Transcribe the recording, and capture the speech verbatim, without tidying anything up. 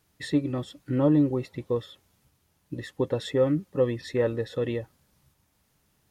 Signos no lingüísticos: Diputación Provincial de Soria.